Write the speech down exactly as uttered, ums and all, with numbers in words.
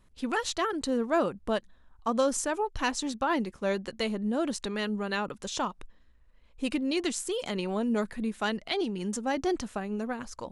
He rushed out into the road, but although several passers-by declared that they had noticed a man run out of the shop, he could neither see anyone nor could he find any means of identifying the rascal.